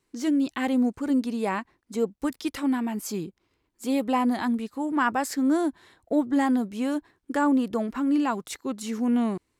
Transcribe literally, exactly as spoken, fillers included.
जोंनि आरिमु फोरोंगिरिया जोबोद गिथावना मानसि। जेब्लानो आं बिखौ माबा सोङो, अब्लानो बियो गावनि दंफांनि लावथिखौ दिहुनो।